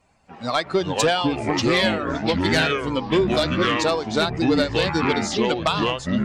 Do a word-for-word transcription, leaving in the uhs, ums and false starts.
Now, I couldn't tell from here, looking at it from the booth, I couldn't tell exactly where that landed, but it seemed to bounce